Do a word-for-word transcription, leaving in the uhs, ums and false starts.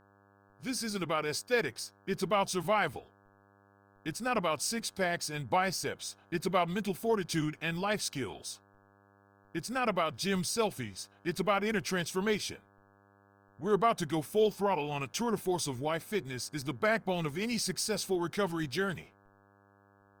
This isn't about aesthetics, it's about survival. It's not about six-packs and biceps, it's about mental fortitude and life skills. It's not about gym selfies, it's about inner transformation. We're about to go full throttle on a tour de force of why fitness is the backbone of any successful recovery journey.